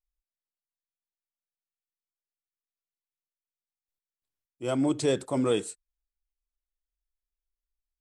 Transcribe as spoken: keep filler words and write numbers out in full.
You are muted, comrades.